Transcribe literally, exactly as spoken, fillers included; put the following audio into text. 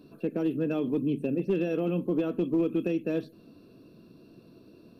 czekaliśmy na obwodnicę. Myślę, że rolą powiatu było tutaj też